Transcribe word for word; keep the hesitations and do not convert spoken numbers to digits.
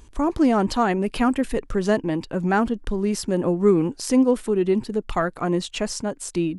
Promptly on time, the counterfeit presentment of mounted policeman O'Roon single-footed into the park on his chestnut steed.